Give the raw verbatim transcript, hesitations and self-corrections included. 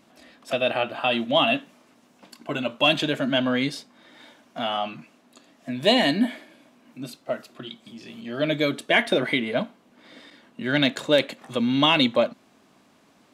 set that how, how you want it, put in a bunch of different memories, um, and then, this part's pretty easy, you're going to go back to the radio, you're going to click the Mani button.